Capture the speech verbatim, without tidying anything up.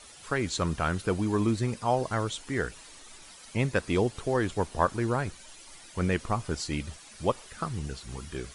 afraid sometimes that we were losing all our spirit, and that the old Tories were partly right when they prophesied what communism would do.